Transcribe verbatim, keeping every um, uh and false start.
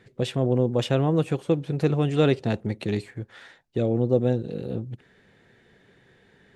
Başıma bunu başarmam da çok zor. Bütün telefoncuları ikna etmek gerekiyor. Ya onu da ben